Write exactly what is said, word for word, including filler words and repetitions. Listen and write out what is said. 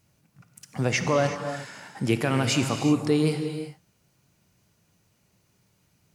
ve škole děkana naší fakulty